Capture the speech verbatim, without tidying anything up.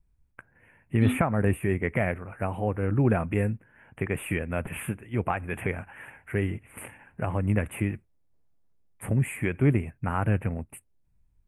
因为上面的雪也给盖住了，然后这路两边这个雪呢是又把你的吹下来，所以然后你得去从雪堆里拿着这种